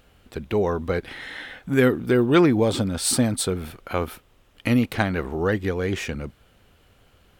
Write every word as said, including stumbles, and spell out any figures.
the door, but there there really wasn't a sense of, of any kind of regulation of